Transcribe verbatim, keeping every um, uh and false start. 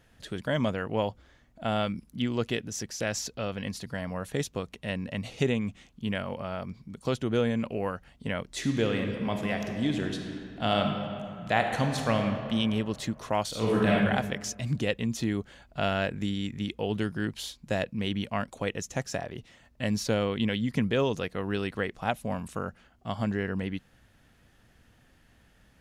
to his grandmother. Well, um, you look at the success of an Instagram or a Facebook and, and hitting, you know, um, close to a billion or, you know, two billion monthly active users. Um, that comes from being able to cross over demographics and get into uh, the the older groups that maybe aren't quite as tech savvy. And so, you know, you can build like a really great platform for a hundred or maybe